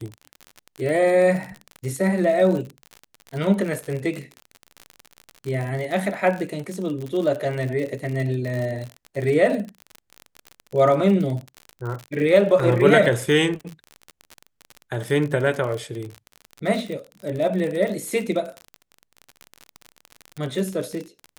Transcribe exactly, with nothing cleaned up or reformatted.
ياه، دي سهلة قوي. انا ممكن استنتجها. يعني اخر حد كان كسب البطولة كان الري... كان ال... الريال. ورا منه آه. الريال بقى انا بقول لك الريال. ألفين ألفين وتلاتة وعشرين. ماشي، اللي قبل الريال السيتي بقى، مانشستر سيتي.